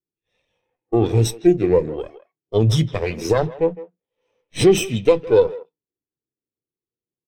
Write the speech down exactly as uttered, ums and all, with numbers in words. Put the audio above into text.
au respect de la loi. On dit par exemple, je suis d'accord